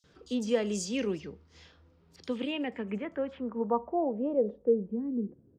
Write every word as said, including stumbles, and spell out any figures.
идеализирую, в то время как где-то очень глубоко уверен, что идеален